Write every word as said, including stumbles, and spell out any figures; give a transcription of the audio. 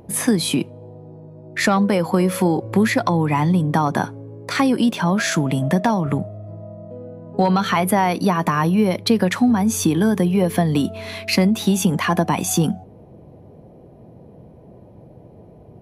次序。双倍恢复不是偶然临到的，它有一条属灵的道路。我们还在亚达月这个充满喜乐的月份里，神提醒他的百姓，